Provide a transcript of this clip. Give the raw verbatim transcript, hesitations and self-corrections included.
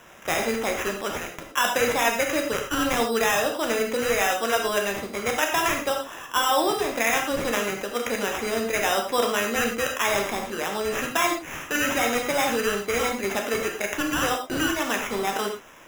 sesenta y cien por ciento. A pesar de que fue inaugurado con evento liderado por la gobernación del departamento, aún no entra en funcionamiento porque no ha sido entregado formalmente a la alcaldía municipal. Inicialmente la gerente de la empresa Proyecta Quindío, Lina Marcela Rocha,